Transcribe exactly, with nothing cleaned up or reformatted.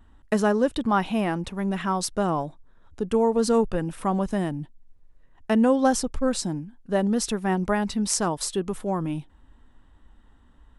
As I lifted my hand to ring the house bell, the door was opened from within, and no less a person than Mister Van Brandt himself stood before me.